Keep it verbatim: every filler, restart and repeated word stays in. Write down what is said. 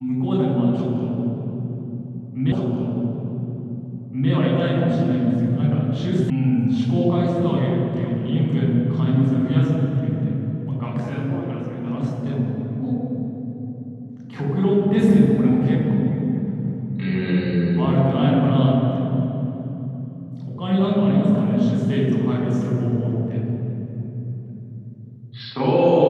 向こうでもまあちょっと、目、ちょっと、目は痛いかもしれないんですけど、なんか、修正、うん、思考回数を上げるっていうのと、インフレの回数を増やすっていうんで、まあ、学生の頃からそれ鳴らすっていうのも、極論ですけど、これも結構、悪くないのかなって。他に何かありますかね、出生率を回避する方法って。そう